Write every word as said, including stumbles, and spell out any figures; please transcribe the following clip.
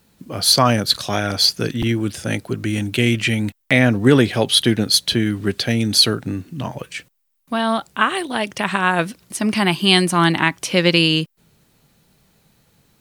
a science class that you would think would be engaging and really help students to retain certain knowledge? Well, I like to have some kind of hands-on activity.